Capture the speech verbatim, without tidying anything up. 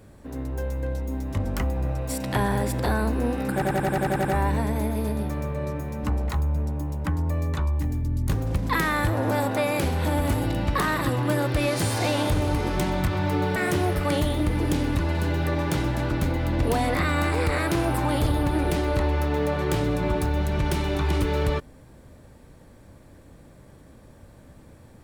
Stars don't cry. I will be heard, I will be seen. I'm queen when I am queen.